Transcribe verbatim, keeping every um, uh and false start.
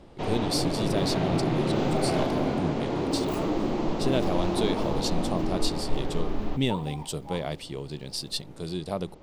可是你实际在新创产业中就知道台湾根本没有机会。现在台湾最好的新创，它其实也就面临准备 I P O 这件事情，可是它的